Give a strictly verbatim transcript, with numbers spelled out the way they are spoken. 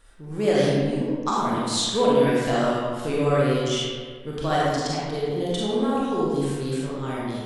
"Really, you are an extraordinary fellow, for your age," replied the detective in a tone not wholly free from irony.